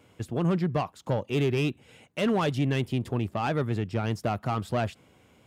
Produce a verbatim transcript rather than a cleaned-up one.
Just one hundred bucks. Call eight eight eight N Y G nineteen twenty-five or visit giants dot com slash